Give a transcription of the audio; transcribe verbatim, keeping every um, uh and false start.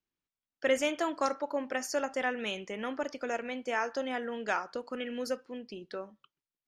Presenta un corpo compresso lateralmente, non particolarmente alto né allungato, con il muso appuntito.